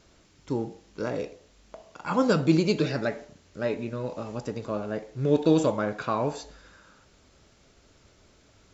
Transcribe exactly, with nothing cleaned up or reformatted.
to like I want the ability to have like like you know uh what's that thing called like motors on my calves